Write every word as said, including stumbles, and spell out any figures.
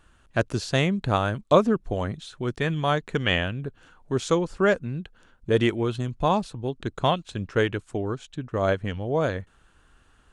At the same time, other points within my command were so threatened that it was impossible to concentrate a force to drive him away.